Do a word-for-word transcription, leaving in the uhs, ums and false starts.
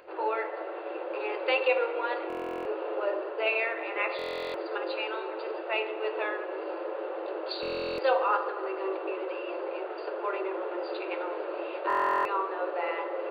support. And thank everyone who was there and actually was my channel, participated with her. She's so awesome in the gun community and, and supporting everyone's channels. Uh, we all know that.